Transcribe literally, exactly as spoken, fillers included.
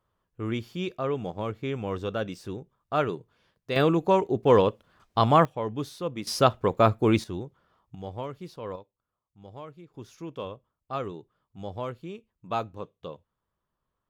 ঋষি আৰু মহৰ্ষিৰ মৰ্য্যদা দিছোঁ আৰু তেওঁলোকৰ ওপৰত আমাৰ সৰ্বোচ্চ বিশ্বাস প্ৰকাশ কৰিছোঁ মহৰ্ষি চৰক, মহৰ্ষি সুশ্ৰুত আৰু মহৰ্ষি বাগভট্ট